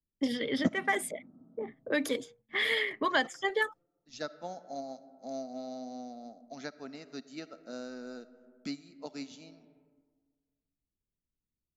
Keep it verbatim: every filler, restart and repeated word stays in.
J'ai j'étais pas sûre. OK. Bon, bah, très bien. Japon en, en, en japonais veut dire euh, pays origine